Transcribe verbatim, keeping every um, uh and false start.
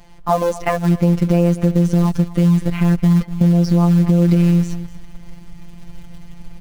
Almost everything today is the result of things that happened in those long ago days.